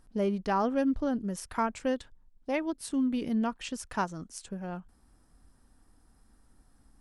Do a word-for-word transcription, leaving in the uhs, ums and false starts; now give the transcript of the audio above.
Lady Dalrymple and Miss Carteret, they would soon be innoxious cousins to her.